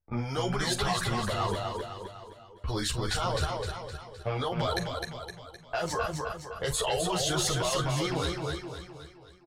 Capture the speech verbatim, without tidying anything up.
Nobody's talking about police brutality. Nobody. Ever. It's always just about kneeling.